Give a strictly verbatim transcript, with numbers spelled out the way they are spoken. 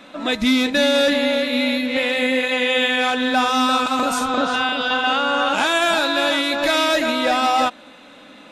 मदीने में अल्लाह